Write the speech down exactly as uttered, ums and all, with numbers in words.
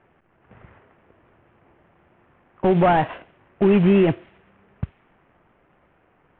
Убавь, уйди.